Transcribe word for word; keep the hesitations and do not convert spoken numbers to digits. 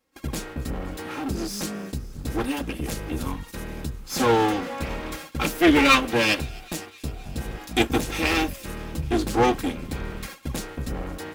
how does this, what happened here, you know? So I figured out that if the path is broken,